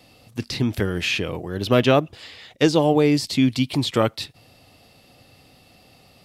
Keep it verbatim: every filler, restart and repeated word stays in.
The Tim Ferriss Show, where it is my job, as always, to deconstruct